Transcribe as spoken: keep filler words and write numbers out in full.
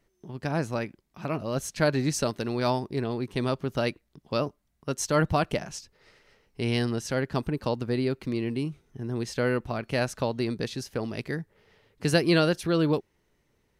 well, guys, like, I don't know, let's try to do something. And we all, you know, we came up with like, well, let's start a podcast. And let's start a company called The Video Community. And then we started a podcast called The Ambitious Filmmaker. Because, that, you know, that's really what